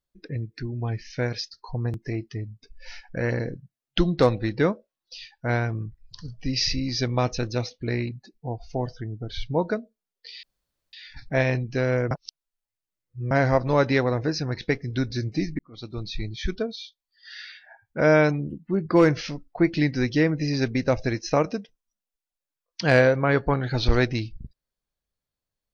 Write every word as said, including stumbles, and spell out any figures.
and do my first commentated uh, Doomtown video. Um, this is a match I just played of fourth ring versus Morgan, and uh, I have no idea what I'm facing. I'm expecting dudes and teeth because I don't see any shooters. And we're going f quickly into the game. This is a bit after it started. Uh, my opponent has already